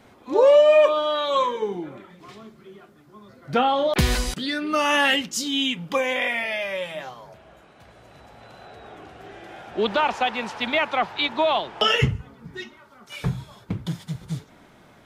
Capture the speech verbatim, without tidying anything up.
Да ладно! Пенальти был! Удар с одиннадцати метров и гол!